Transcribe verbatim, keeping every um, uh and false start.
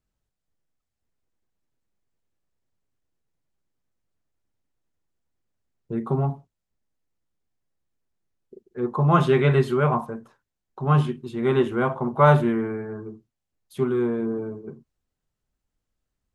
Et comment, euh, comment gérer les joueurs, en fait? Comment gé- gérer les joueurs? Comme quoi, je, sur le,